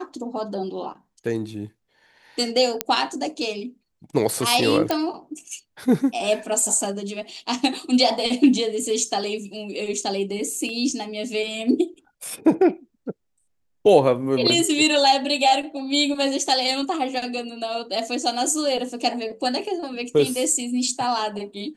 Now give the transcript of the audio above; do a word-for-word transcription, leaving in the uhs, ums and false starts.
quatro rodando lá. Entendi. Entendeu? Quatro daquele. Nossa Aí, senhora. então, é processador de... Um dia, de- um dia desse eu instalei, um- eu instalei The Sims na minha V M. Porra, mas. Eles viram lá e brigaram comigo, mas eu instalei, eu não tava jogando não. É, foi só na zoeira. Eu quero ver quando é que eles vão ver que tem The mas- Sims instalado aqui.